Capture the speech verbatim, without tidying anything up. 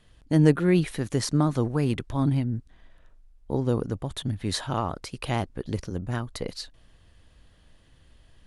Then the grief of this mother weighed upon him, although at the bottom of his heart he cared but little about it.